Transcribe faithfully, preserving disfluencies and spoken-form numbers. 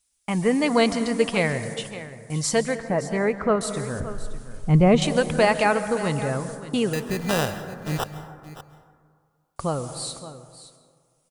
And then they went into the carriage, and Cedric sat very close to her, and as she looked back out of the window, he looked at her. Close.